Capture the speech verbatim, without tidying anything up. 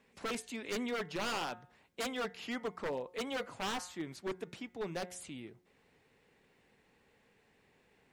placed you in your job, in your cubicle, in your classrooms with the people next to you.